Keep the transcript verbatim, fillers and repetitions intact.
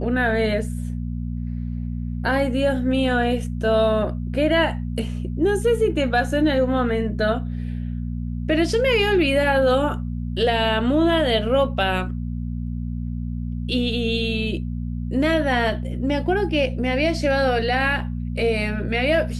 una vez. Ay, Dios mío, esto. Que era. No sé si te pasó en algún momento, pero yo me había olvidado la muda de ropa. Y. Nada. Me acuerdo que me había llevado la. Eh, me había